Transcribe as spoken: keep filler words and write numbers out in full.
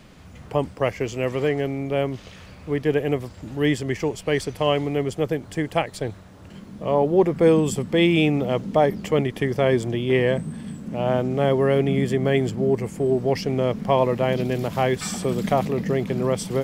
pump pressures and everything, and um, we did it in a reasonably short space of time, and there was nothing too taxing. Our water bills have been about twenty-two thousand a year, and now we're only using mains water for washing the parlour down and in the house, so the cattle are drinking the rest of it.